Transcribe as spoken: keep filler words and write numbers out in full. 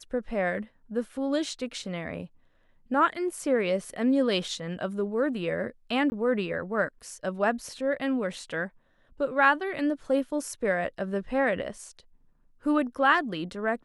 prepared, the Foolish Dictionary, not in serious emulation of the worthier and wordier works of Webster and Worcester, but rather in the playful spirit of the parodist, who would gladly direct